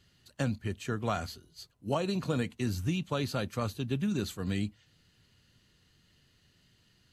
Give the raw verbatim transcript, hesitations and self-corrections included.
and pitch your glasses. Whiting Clinic is the place I trusted to do this for me.